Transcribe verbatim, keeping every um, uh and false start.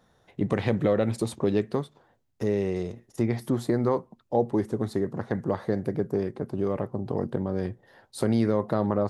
Y por ejemplo, ahora en estos proyectos, eh, ¿sigues tú siendo o pudiste conseguir, por ejemplo, a gente que te, que te ayudara con todo el tema de sonido, cámaras?